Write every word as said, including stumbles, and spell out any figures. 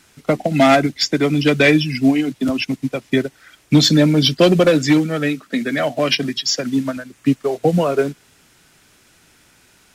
com Mário, que estreou no dia dez de junho, aqui na última quinta-feira, nos cinemas de todo o Brasil. No elenco tem Daniel Rocha, Letícia Lima, Nélio People, Romulo Arantes,